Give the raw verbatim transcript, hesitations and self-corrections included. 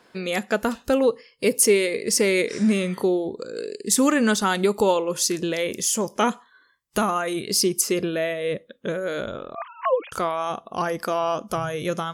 miekkatappelu, että se, se niinku, suurin osa on joko ollut silleen sota, tai sit silleen öö, aikaa tai jotain